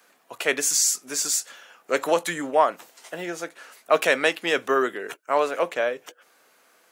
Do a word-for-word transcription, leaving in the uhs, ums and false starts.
okay, this is this is like, what do you want? And he was like, okay, make me a burger. I was like, okay.